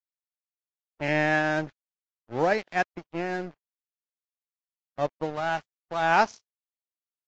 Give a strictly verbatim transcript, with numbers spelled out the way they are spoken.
And right at the end of the last class,